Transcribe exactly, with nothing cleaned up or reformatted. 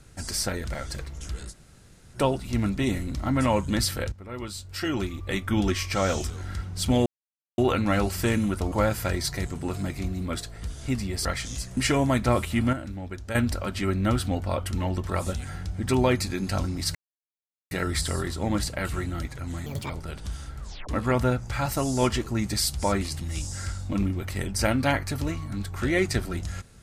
and to say about it. Adult human being, I'm an odd misfit, but I was truly a ghoulish child, small and rail-thin with a square face capable of making the most hideous expressions. I'm sure my dark humour and morbid bent are due in no small part to an older brother who delighted in telling me scary stories almost every night of my childhood. My brother pathologically despised me when we were kids, and actively and creatively